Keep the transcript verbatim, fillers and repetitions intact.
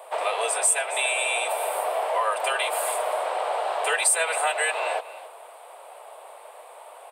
what was it, seventy or thirty, thirty-seven hundred